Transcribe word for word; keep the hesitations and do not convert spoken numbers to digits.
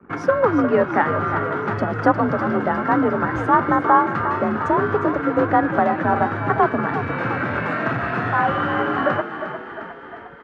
Sungguh menggiurkan, cocok untuk dihidangkan di rumah saat Natal dan cantik untuk diberikan kepada kerabat atau teman.